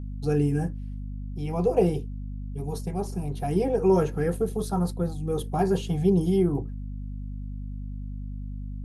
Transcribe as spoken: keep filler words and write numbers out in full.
ali, né? E eu adorei. Eu gostei bastante. Aí, lógico, aí eu fui fuçar nas coisas dos meus pais, achei vinil,